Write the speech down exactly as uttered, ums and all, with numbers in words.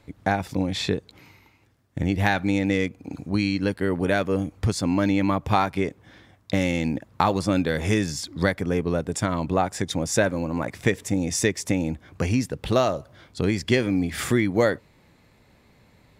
affluent shit. And he'd have me in there, weed, liquor, whatever, put some money in my pocket. And I was under his record label at the time, Block six one seven, when I'm like fifteen, sixteen. But he's the plug, so he's giving me free work.